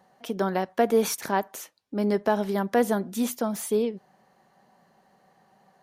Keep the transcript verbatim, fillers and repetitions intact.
dans la Paddestraat mais ne parvient pas à distancer